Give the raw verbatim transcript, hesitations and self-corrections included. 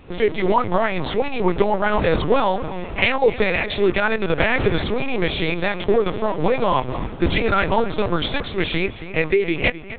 fifty-one, Brian Sweeney would go around as well. Hamilton actually got into the back of the Sweeney machine. That tore the front wing off the G and I Homes number six machine, and Davey